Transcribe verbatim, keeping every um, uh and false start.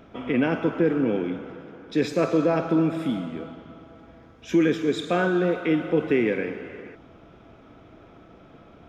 è nato per noi, ci è stato dato un figlio. Sulle sue spalle è il potere